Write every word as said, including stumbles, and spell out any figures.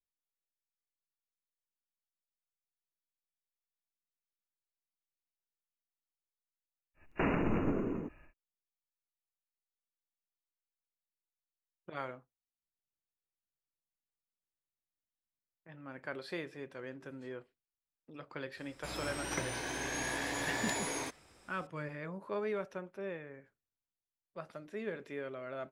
Claro, enmarcarlo. Sí, sí, te había entendido. Los coleccionistas suelen hacer eso. Ah, pues es un hobby bastante, bastante divertido, la verdad.